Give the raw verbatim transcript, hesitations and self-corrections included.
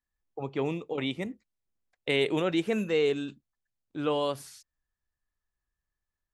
como que un origen, eh, un origen de los